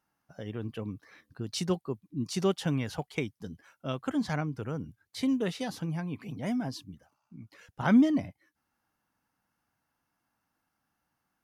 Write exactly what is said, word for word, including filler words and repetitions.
이런 좀 그 지도급 지도층에 속해 있던 어, 그런 사람들은 친러시아 성향이 굉장히 많습니다. 반면에